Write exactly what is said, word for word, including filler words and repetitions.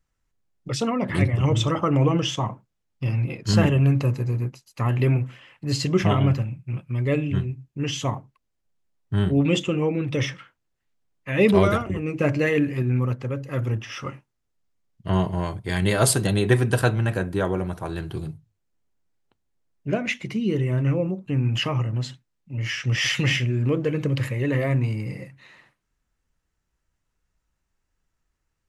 بس انا اقول لك حاجه، يعني هو جدا. بصراحه الموضوع مش صعب، يعني سهل امم. ان انت تت- تت- تتعلمه. الديستريبيوشن اه. عامه م- مجال مش صعب، امم. وميزته ان هو منتشر. عيبه اه، دي بقى ان حقيقة. انت هتلاقي ال- المرتبات افريج شويه. اه اه، يعني اصلا يعني ديفيد ده خد منك قد ايه ولا ما اتعلمته كده؟ لا مش كتير، يعني هو ممكن شهر مثلا، مش مش مش المده اللي انت متخيلها يعني.